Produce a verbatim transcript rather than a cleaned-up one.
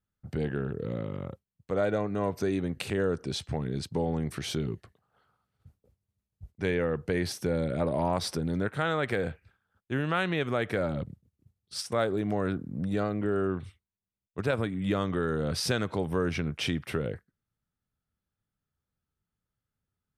bigger. Uh, but I don't know if they even care at this point. It's Bowling for Soup. They are based uh, out of Austin, and they're kind of like a, they remind me of like a slightly more younger, or definitely younger, uh, cynical version of Cheap Trick.